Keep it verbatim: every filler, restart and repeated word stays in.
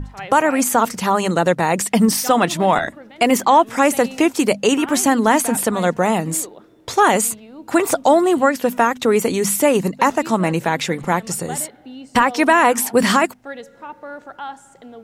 buttery soft Italian leather bags, and so much more. And is all priced at fifty to eighty percent less than similar brands. Plus, Quince only works with factories that use safe and ethical manufacturing practices. Pack your bags with high...